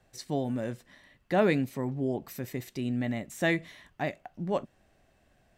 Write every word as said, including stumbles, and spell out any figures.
form of going for a walk for fifteen minutes. So I what